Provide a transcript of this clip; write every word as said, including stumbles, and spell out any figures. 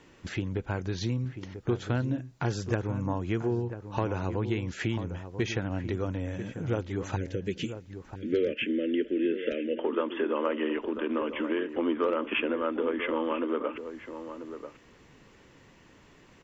فیلم بپردازیم لطفاً از درون مایه و حال هوای این فیلم به شنوندگان رادیو فردا بگید. ببخشید من یه خورده سرما خوردم، صدام اگه یه خورده ناجوره امیدوارم که شنونده های شما منو ببخشید.